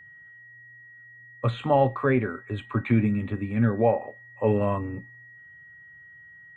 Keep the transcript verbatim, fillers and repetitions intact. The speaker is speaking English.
A small crater is protruding into the inner wall along